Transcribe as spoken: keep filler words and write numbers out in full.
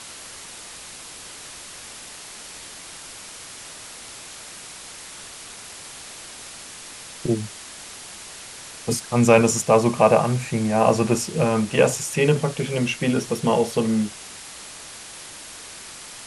Oh. Das kann sein, dass es da so grade anfing, ja. Also, das ähm, die erste Szene praktisch in dem Spiel ist, dass man aus so 'nem